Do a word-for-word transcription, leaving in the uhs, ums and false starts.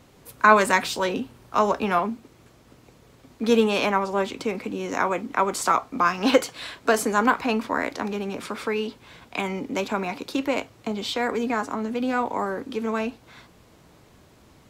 I was actually, you know, getting it and I was allergic to and could use it, I would I would stop buying it. But since I'm not paying for it, I'm getting it for free, and they told me I could keep it and just share it with you guys on the video or give it away,